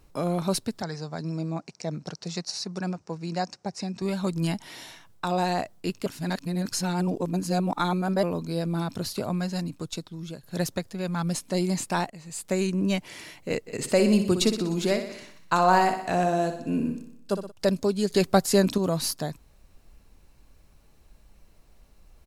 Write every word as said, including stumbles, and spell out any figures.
hospitalizovaní mimo I K E M, protože co si budeme povídat, pacientů je hodně, ale i Fenakinexánu, obenzému a biologie má prostě omezený počet lůžek. Respektive máme stejně, stejně, stejný počet lůžek, ale to, ten podíl těch pacientů roste.